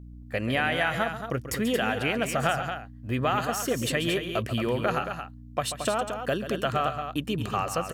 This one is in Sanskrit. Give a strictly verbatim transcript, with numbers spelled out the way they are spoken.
कन्यायाः पृथ्वीराजेन सह विवाहस्य विषये अभियोगः पश्चात् कल्पितः इति भासते।